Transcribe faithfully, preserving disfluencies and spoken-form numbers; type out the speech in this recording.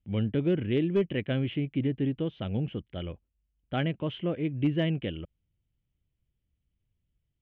म्हणटगर रेल्वे ट्रॅकाविशीं कितें तरी तो सांगूंक सोदतालो. ताणें कसलो एक डिजायन केल्लो.